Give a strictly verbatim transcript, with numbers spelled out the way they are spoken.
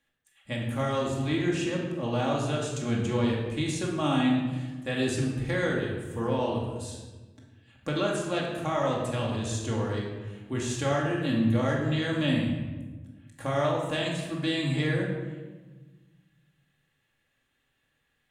And Carl's leadership allows us to enjoy a peace of mind that is imperative for all of us. But let's let Carl tell his story, which started in Gardenier, Maine. Carl, thanks for being here.